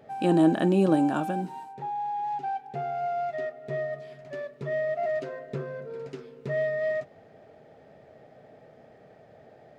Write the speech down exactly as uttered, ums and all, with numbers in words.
in an annealing oven.